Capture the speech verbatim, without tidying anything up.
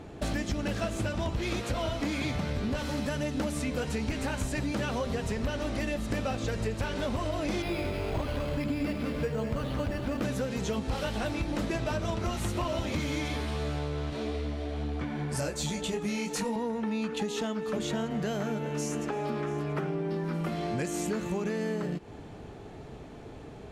به جون خستم و بیتابی نبودنت مصیبت یه ترس بی نهایت منو گرفته وحشت تنهایی خودت بگی یه توت بدم کاش خودتو بذاری جان فقط همین مونده برام رسوایی زجری که بی تو میکشم کشنده است مثل خوره